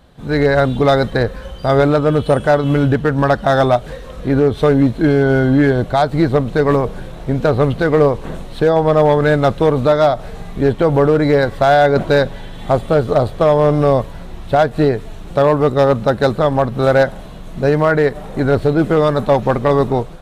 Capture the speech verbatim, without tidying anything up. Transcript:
ಅನುಕೂಲ ಆಗುತ್ತೆ. ನಾವೆಲ್ಲದನ್ನು ಸರ್ಕಾರದ ಮೇಲೆ ಡಿಪೆಂಡ್ ಮಾಡೋಕ್ಕಾಗಲ್ಲ. ಇದು ಸ ಖಾಸಗಿ ಸಂಸ್ಥೆಗಳು, ಇಂಥ ಸಂಸ್ಥೆಗಳು ಸೇವಾ ಮನೋಭಾವನೆಯನ್ನು ತೋರಿಸಿದಾಗ ಎಷ್ಟೋ ಬಡವರಿಗೆ ಸಹಾಯ ಆಗುತ್ತೆ. ಹಸ್ತ ಹಸ್ತವನ್ನು ಚಾಚಿ ತಗೊಳ್ಬೇಕಾಗಂಥ ಕೆಲಸ ಮಾಡ್ತಿದ್ದಾರೆ. ದಯಮಾಡಿ ಇದರ ಸದುಪಯೋಗವನ್ನು ತಾವು ಪಡ್ಕೊಳ್ಬೇಕು.